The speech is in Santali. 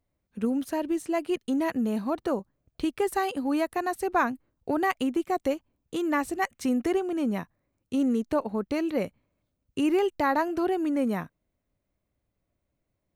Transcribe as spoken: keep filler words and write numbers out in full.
ᱨᱩᱢ ᱥᱟᱨᱵᱷᱤᱥ ᱞᱟᱹᱜᱤᱫ ᱤᱧᱟᱹᱜ ᱱᱮᱦᱚᱨ ᱫᱚ ᱴᱷᱤᱠᱟᱹ ᱥᱟᱹᱦᱤᱡ ᱦᱩᱭ ᱟᱠᱟᱱᱟ ᱥᱮ ᱵᱟᱝ ᱚᱱᱟ ᱤᱫᱤ ᱠᱟᱛᱮ ᱤᱧ ᱱᱟᱥᱮᱱᱟᱜ ᱪᱤᱱᱛᱟᱹ ᱨᱮ ᱢᱤᱱᱟᱹᱧᱟ ᱾ ᱤᱧ ᱱᱤᱛᱚᱜ ᱦᱳᱴᱮᱞ ᱨᱮ ᱤᱨᱟᱹᱞ ᱴᱟᱲᱟᱝ ᱫᱷᱚᱨᱮ ᱢᱤᱱᱟᱹᱧᱟ ᱾